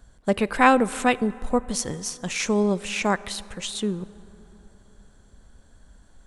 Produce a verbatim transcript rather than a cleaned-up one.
Like a crowd of frightened porpoises, a shoal of sharks pursue.